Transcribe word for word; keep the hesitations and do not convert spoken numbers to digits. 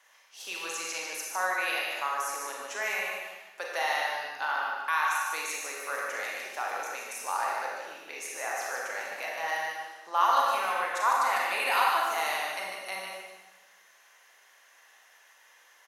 he was using this party and promised he wouldn't drink, but then um, asked basically for a drink. He thought he was being sly, but he basically asked for a drink. And then Lala came over to talk to him, made up with him, and, and